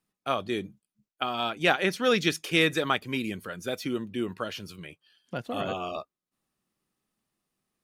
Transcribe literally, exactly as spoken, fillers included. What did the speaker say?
Oh, dude. Uh, yeah, it's really just kids and my comedian friends. That's who do impressions of me. That's all right. Uh,